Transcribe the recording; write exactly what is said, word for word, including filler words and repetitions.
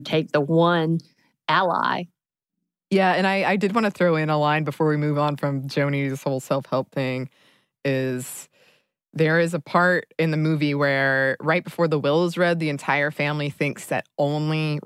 take the one ally. Yeah, and I, I did want to throw in a line before we move on from Joni's whole self-help thing, is there is a part in the movie where right before the will is read, the entire family thinks that only